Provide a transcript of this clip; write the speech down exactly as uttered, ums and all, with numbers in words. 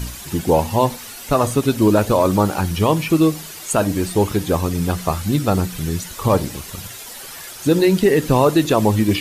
اردوگاه‌ها توسط دولت آلمان انجام شد و صلیب سرخ جهانی نفهمید و نتونست کاری بکنه. ضمن اینکه اتحاد جماهیر